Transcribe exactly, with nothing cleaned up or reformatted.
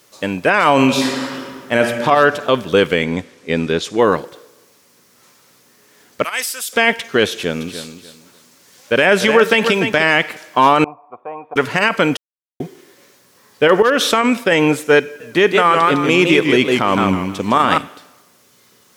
and downs, and it's part of living in this world. But I suspect, Christians, that as you were thinking back on the things that have happened to you, there were some things that did not immediately come to mind.